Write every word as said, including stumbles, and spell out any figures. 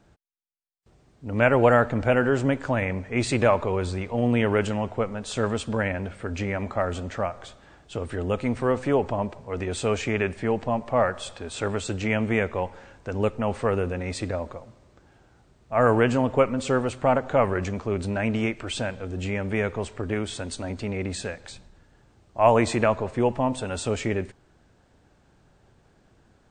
No matter what our competitors may claim, A C Delco is the only original equipment service brand for G M cars and trucks. So if you're looking for a fuel pump or the associated fuel pump parts to service a G M vehicle, then look no further than A C Delco. Our original equipment service product coverage includes ninety-eight percent of the G M vehicles produced since nineteen eighty-six. All A C Delco fuel pumps and associated